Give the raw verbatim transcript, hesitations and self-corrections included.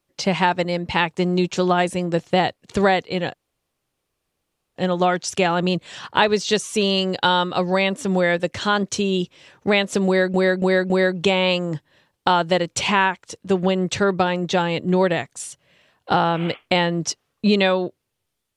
to have an impact in neutralizing the th- threat in a in a large scale. I mean, I was just seeing um, a ransomware, the Conti ransomware where, where, where gang uh, that attacked the wind turbine giant Nordex. Um, and, you know,